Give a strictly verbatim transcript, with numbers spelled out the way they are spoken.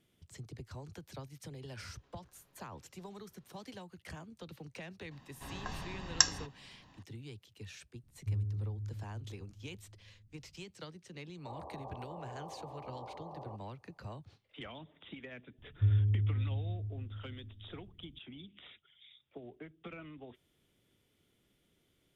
Das sind die bekannten traditionellen Spatzzelte, die, die man aus den Pfadilager kennt oder vom Campen im Tessin früher oder so. Die dreieckigen Spitzigen mit dem roten Fähnchen. Und jetzt wird diese traditionelle Marke übernommen. Wir haben es schon vor einer halben Stunde über Marken gehabt. Ja, sie werden übernommen und kommen zurück in die Schweiz von jemandem, der